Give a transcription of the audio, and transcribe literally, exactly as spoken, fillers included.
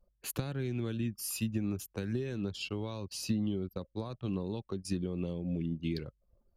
Старый инвалид, сидя на столе, нашивал в синюю заплату на локоть зеленого мундира.